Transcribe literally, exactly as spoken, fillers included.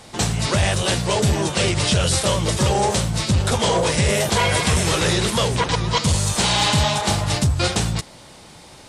Rattle and roll, baby, just on the floor. Come over here and do a little more.